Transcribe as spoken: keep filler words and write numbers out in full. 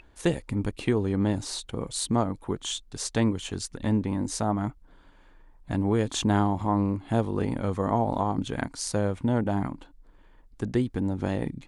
thick and peculiar mist or smoke which distinguishes the Indian summer, and which now hung heavily over all objects, served, no doubt, to deepen the vague